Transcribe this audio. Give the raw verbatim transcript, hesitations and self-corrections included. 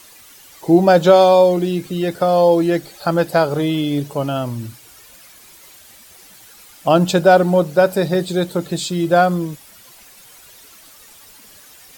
کو مجالی که یکایک همه تقریر کنم؟ آنچه در مدت هجر تو کشیدم